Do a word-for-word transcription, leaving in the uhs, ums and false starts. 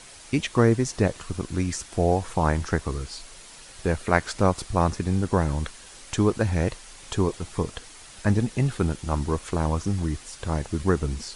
Each grave is decked with at least four fine tricolors. There are flagstaffs planted in the ground, two at the head, two at the foot, and an infinite number of flowers and wreaths tied with ribbons.